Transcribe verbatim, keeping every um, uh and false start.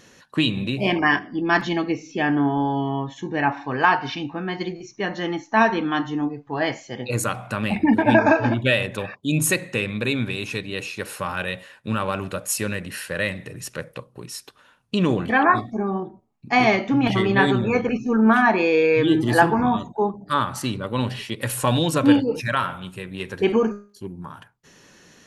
Eh, Quindi, ma immagino che siano super affollati, cinque metri di spiaggia in estate, immagino che può essere. esattamente, quindi ti ripeto, in settembre invece riesci a fare una valutazione differente rispetto a questo. Tra Inoltre, l'altro, ti eh, tu mi hai dicevo nominato io, Vietri sul mare, Vietri mh, la sul mare. conosco. Ah, sì, la conosci? È famosa per le Sì, ceramiche Vietri le sul mare.